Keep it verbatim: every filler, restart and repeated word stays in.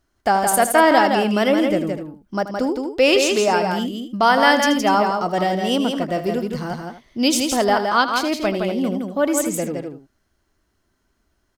ಸತಾರಾಗೆ ಮರಳಿದರು ಮತ್ತು ಪೇಶ್ವೆಯಾಗಿ ಬಾಲಾಜಿ ರಾವ್ ಅವರ ನೇಮಕದ ವಿರುದ್ಧ ನಿಷ್ಫಲ ಆಕ್ಷೇಪಣೆಯನ್ನು ಹೊರಿಸಿದರು.